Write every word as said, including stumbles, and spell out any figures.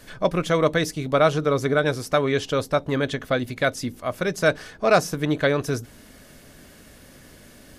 Oprócz europejskich baraży do rozegrania zostały jeszcze ostatnie mecze kwalifikacji w Afryce oraz wynikające z